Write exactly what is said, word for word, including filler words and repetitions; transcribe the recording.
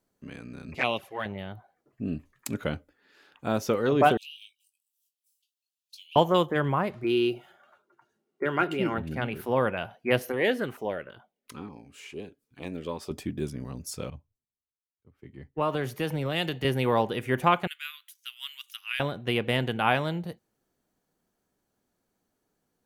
man then. California. Hmm. Okay. Uh, so early. But, although there might be, there might be in Orange remember. County, Florida. Yes, there is in Florida. Oh shit! And there's also two Disney Worlds. So go figure. Well, there's Disneyland and Disney World. If you're talking about the one with the island, the abandoned island.